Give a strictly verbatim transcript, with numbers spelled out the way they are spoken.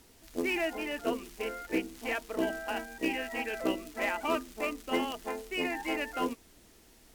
Diddel-diddel-dumm, das Bett zerbrochen, Diddel-diddel-dumm, wer hat denn da? Diddel-diddel-dumm.